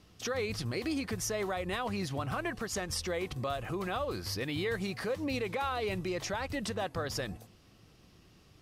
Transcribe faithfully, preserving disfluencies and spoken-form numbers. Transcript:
Straight, maybe he could say right now he's one hundred percent straight, but who knows? In a year, he could meet a guy and be attracted to that person.